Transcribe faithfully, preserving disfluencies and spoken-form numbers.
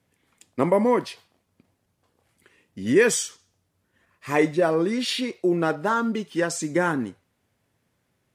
Namba moja, Yesu, haijalishi una dhambi kiasi gani,